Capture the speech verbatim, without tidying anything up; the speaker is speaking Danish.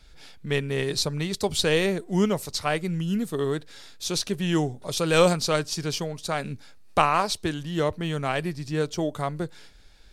Men øh, som Næstrup sagde, uden at fortrække en mine for øvrigt, så skal vi jo, og så lavede han så et citationstegn, bare spille lige op med United i de her to kampe.